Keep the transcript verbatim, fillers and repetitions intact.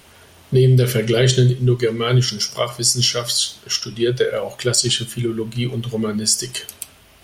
Neben der vergleichenden indogermanischen Sprachwissenschaft studierte er auch klassische Philologie und Romanistik.